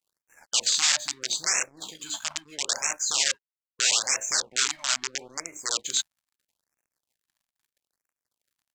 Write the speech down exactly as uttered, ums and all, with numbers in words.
So Sassy was, man, we can just come in here with a hat set or a hat set blade on your little mini float, just